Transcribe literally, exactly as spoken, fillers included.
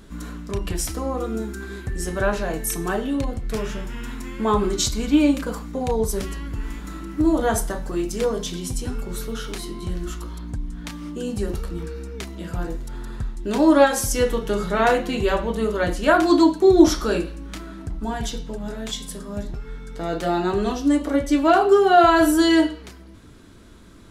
Руки в стороны. Изображает самолет тоже. Мама на четвереньках ползает. Ну, раз такое дело, через стенку услышал всю дедушку. И идет к ним. И говорит: ну, раз все тут играют, и я буду играть. Я буду пушкой. Мальчик поворачивается и говорит: тогда нам нужны противогазы.